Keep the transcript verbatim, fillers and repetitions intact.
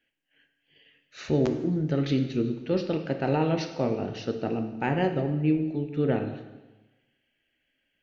Fou un dels introductors del català a l'escola, sota l'empara d'Òmnium Cultural.